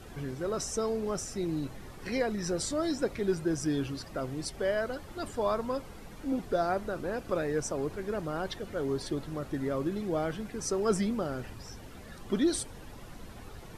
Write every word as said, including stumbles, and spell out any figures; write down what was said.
Elas são, assim, realizações daqueles desejos que estavam à espera, na forma mudada, né, para essa outra gramática, para esse outro material de linguagem, que são as imagens. Por isso,